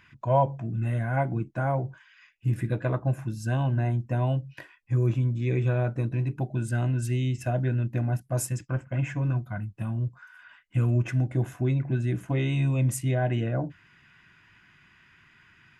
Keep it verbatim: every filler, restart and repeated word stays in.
copo, né, água e tal, e fica aquela confusão, né? Então, eu hoje em dia eu já tenho trinta e poucos anos e, sabe, eu não tenho mais paciência para ficar em show, não, cara. Então, eu, o último que eu fui, inclusive, foi o M C Ariel.